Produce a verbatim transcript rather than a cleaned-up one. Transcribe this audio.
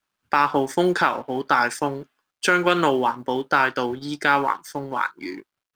八號風球好大風，將軍澳環保大道依家橫風橫雨。